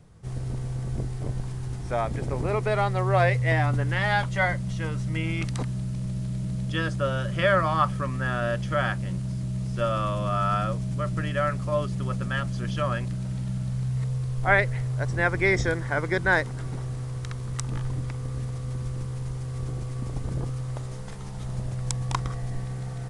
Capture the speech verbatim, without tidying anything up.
So I'm just a little bit on the right, and the nav chart shows me just a hair off from the tracking. So uh, we're pretty darn close to what the maps are showing. Alright, that's navigation. Have a good night.